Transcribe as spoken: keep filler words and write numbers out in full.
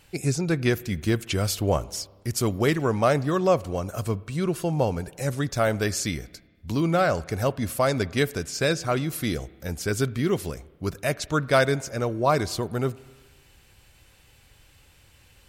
isn't a gift you give just once. It's a way to remind your loved one of a beautiful moment every time they see it. Blue Nile can help you find the gift that says how you feel and says it beautifully, with expert guidance and a wide assortment of